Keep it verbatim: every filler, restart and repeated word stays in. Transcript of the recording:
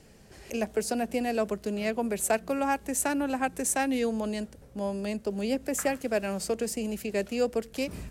Las personas tienen la oportunidad de conversar con los artesanos, las artesanas, y es un momento, momento muy especial que para nosotros es significativo porque